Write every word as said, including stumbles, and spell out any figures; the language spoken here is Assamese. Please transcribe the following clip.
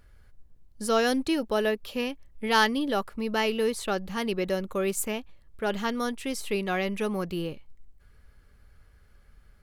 জয়ন্তী উপলক্ষে ৰাণী লক্ষ্মীবাঈলৈ শ্ৰদ্ধা নিবেদন কৰিছে প্ৰধানমন্ত্ৰী শ্ৰী নৰেন্দ্ৰ মোদীয়ে।